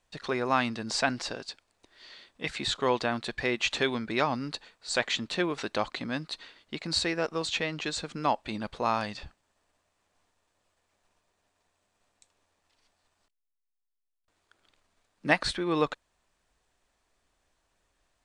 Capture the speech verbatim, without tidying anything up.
vertically aligned and centered. If you scroll down to page two and beyond, section two of the document, you can see that those changes have not been applied. Next we will look